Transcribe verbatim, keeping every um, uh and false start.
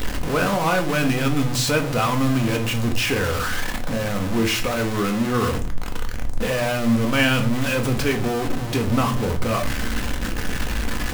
Well, I went in and sat down on the edge of a chair and wished I were in Europe. And the man at the table did not look up.